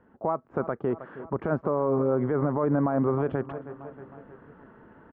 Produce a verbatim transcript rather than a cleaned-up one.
wkładce takiej, bo często Gwiezdne Wojny mają zazwyczaj